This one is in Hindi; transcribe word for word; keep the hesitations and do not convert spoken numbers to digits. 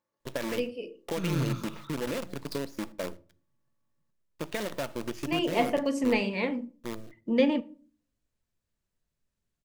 कोडिंग नहीं सीखी मैंने, फिर कुछ और सीखता हूँ। तो क्या लगता है आपको, बेसिकली नहीं सही है? ऐसा कुछ नहीं है। हम्म, नहीं नहीं